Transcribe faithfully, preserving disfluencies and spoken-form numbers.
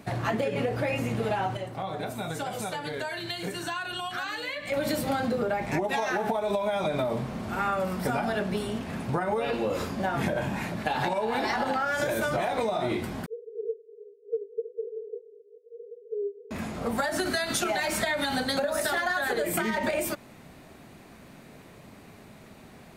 I dated a crazy dude out there. Oh, that's not a so that's not seven thirty niggas is out of Long Island? It was just one dude. Like, what, part, what part of Long Island though? Um, something with a B. Brentwood? Brentwood. No. Babylon or something? Babylon. A residential yeah. nice area on the nigga. But it was shout out to the side basement.